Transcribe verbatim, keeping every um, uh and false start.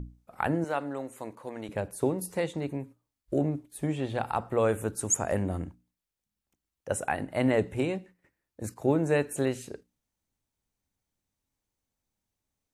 Ansammlung von Kommunikationstechniken, um psychische Abläufe zu verändern. Das N L P ist grundsätzlich